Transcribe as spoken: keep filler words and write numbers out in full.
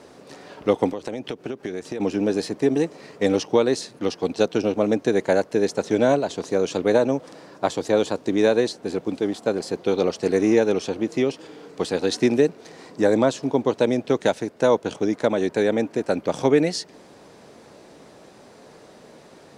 Los comportamientos propios, decíamos, de un mes de septiembre, en los cuales los contratos normalmente de carácter estacional, asociados al verano, asociados a actividades desde el punto de vista del sector de la hostelería, de los servicios, pues se rescinden, y además un comportamiento que afecta o perjudica mayoritariamente tanto a jóvenes